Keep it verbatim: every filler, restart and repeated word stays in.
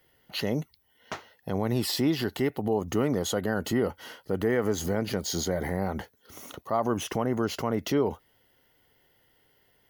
Ching. And when he sees you're capable of doing this, I guarantee you, the day of his vengeance is at hand. Proverbs twenty, verse twenty-two.